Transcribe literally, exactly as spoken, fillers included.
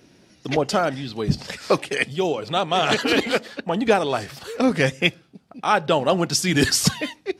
the more time you just waste. Okay. Yours, not mine. Come on, you got a life. Okay. I don't. I went to see this.